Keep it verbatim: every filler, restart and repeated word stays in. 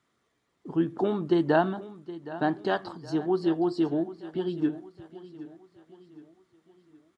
Rue Combe des Dames, vingt-quatre, zéro zéro zéro Périgueux